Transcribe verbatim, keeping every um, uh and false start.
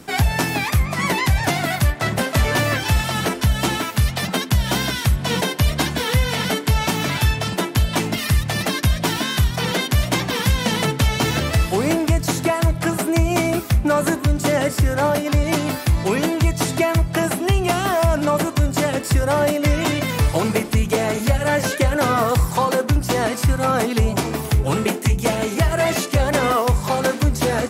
O'yinga tushgan qizning nozi buncha chiroyli, o'yinga tushgan qizning nozi buncha chiroyli, o'n betiga yarashgan holi buncha chiroyli, o'n betiga yarashgan holi buncha